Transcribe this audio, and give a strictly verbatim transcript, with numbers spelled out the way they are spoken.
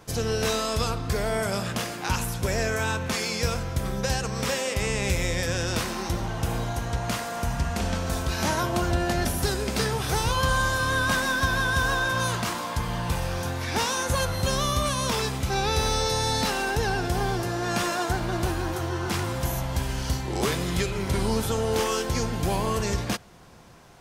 To love a girl, I swear I'd be a better man. I would listen to her, 'cause I know it hurts when you lose the one you wanted.